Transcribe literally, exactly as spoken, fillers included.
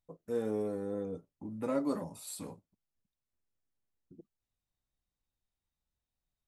Eh, un drago rosso.